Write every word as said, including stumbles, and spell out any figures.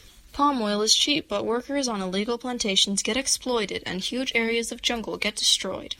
Palm oil is cheap, but workers on illegal plantations get exploited and huge areas of jungle get destroyed.